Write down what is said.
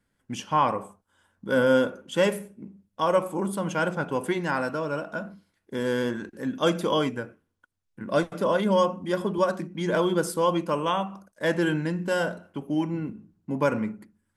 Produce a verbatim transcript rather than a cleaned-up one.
مش هعرف. آه، شايف اقرب فرصه، مش عارف هتوافقني على ده ولا لا، الاي تي اي ده. الاي تي اي هو بياخد وقت كبير قوي، بس هو بيطلعك قادر ان انت تكون مبرمج.